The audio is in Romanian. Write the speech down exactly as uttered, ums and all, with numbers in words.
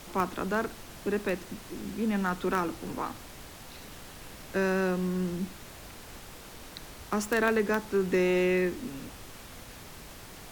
patra, dar, repet, vine natural cumva. Asta era legat de